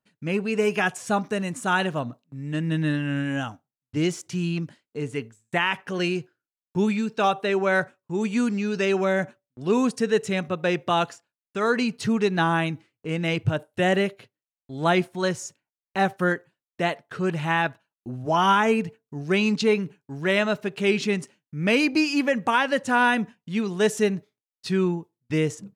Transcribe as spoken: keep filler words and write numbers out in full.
Maybe they got something inside of them. No, no, no, no, no, no. This team is exactly who you thought they were, who you knew they were. Lose to the Tampa Bay Bucks, thirty-two to nine in a pathetic, lifeless effort that could have wide-ranging ramifications. Maybe even by the time you listen to this